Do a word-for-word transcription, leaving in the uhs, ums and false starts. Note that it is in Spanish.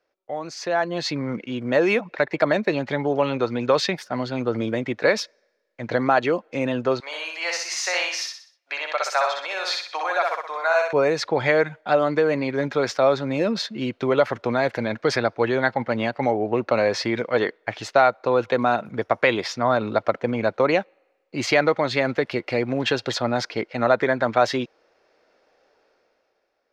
once años y, y medio prácticamente. Yo entré en Google en el dos mil doce, estamos en el dos mil veintitrés. Entré en mayo. En el dos mil dieciséis vine para Estados Unidos. Tuve la fortuna de poder escoger a dónde venir dentro de Estados Unidos y tuve la fortuna de tener pues, el apoyo de una compañía como Google para decir, oye, aquí está todo el tema de papeles, ¿no? La parte migratoria. Y siendo consciente que, que hay muchas personas que, que no la tienen tan fácil.